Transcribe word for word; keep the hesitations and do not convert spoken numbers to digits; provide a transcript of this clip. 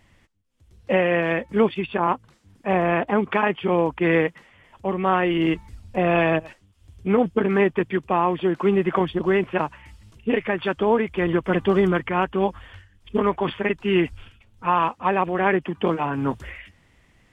eh, lo si sa, eh, è un calcio che ormai eh, non permette più pause e quindi di conseguenza sia i calciatori che gli operatori di mercato sono costretti a, a lavorare tutto l'anno.